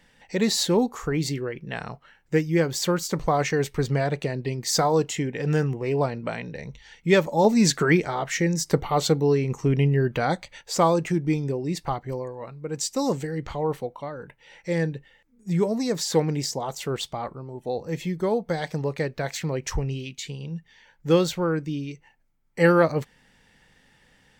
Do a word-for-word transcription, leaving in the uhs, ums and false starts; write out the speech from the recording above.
It is so crazy right now that you have Swords to Plowshares, Prismatic Ending, Solitude, and then Leyline Binding. You have all these great options to possibly include in your deck, Solitude being the least popular one, but it's still a very powerful card. And you only have so many slots for spot removal. If you go back and look at decks from like twenty eighteen, those were the era of